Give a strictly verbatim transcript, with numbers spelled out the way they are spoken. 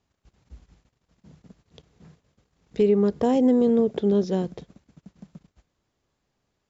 перемотай на минуту назад